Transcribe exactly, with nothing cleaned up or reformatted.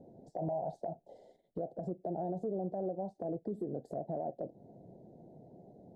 maasta, jotka sitten aina silloin tällöin vastaili kysymykseen, että he laittoivat